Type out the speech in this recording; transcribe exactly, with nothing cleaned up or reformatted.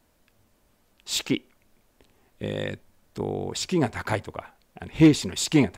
士気、えー、っと士気が高いとか、兵士の士気が